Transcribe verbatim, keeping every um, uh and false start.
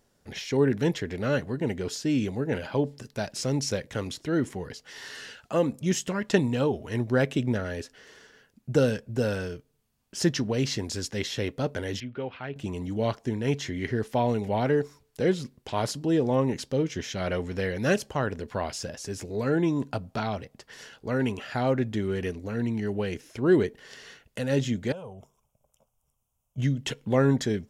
A short adventure tonight. We're going to go see, and we're going to hope that that sunset comes through for us. Um, you start to know and recognize the, the situations as they shape up. And as you go hiking and you walk through nature, you hear falling water. There's possibly a long exposure shot over there. And that's part of the process, is learning about it, learning how to do it, and learning your way through it. And as you go, you t- learn to